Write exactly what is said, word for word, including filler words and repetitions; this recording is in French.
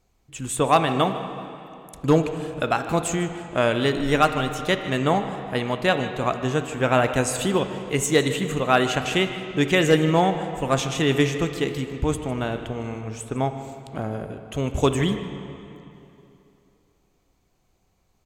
Tu le sauras maintenant. Donc, euh, bah, quand tu euh, liras ton étiquette maintenant alimentaire, donc déjà tu verras la case fibres, et s'il y a des fibres, il faudra aller chercher de quels aliments, il faudra chercher les végétaux qui, qui composent ton, ton, justement, euh, ton produit.